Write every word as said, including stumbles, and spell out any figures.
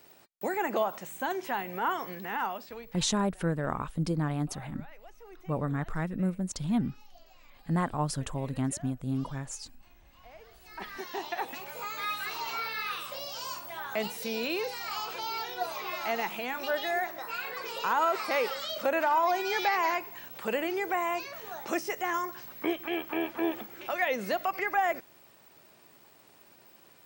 We're going to go up to Sunshine Mountain now. Shall we? I shied further off and did not answer him. What were my private movements to him? And that also told against me at the inquest. And cheese? And a hamburger? Okay, put it all in your bag. Put it in your bag. Push it down. Okay, zip up your bag.